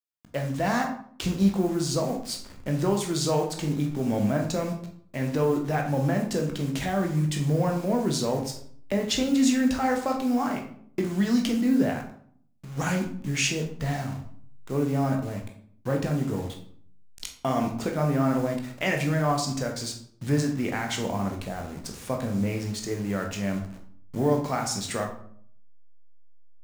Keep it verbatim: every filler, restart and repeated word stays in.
And that can equal results. And those results can equal momentum. And though that momentum can carry you to more and more results. And it changes your entire fucking life. It really can do that. Write your shit down. Go to the Onnit link. Write down your goals. Um, click on the Onnit link. And if you're in Austin, Texas, visit the actual Onnit Academy. It's a fucking amazing state-of-the-art gym. World-class instructor.